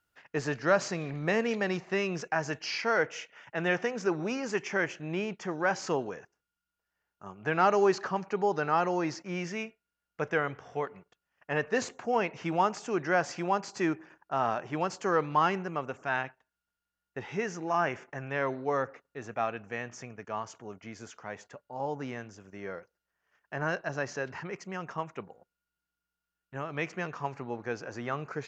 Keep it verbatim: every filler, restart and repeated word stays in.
is addressing many, many things as a church, and there are things that we as a church need to wrestle with. Um, they're not always comfortable, they're not always easy, but they're important. And at this point, he wants to address, he wants to, uh, he wants to remind them of the fact that his life and their work is about advancing the gospel of Jesus Christ to all the ends of the earth. And I, as I said, that makes me uncomfortable. You know, it makes me uncomfortable because as a young Christian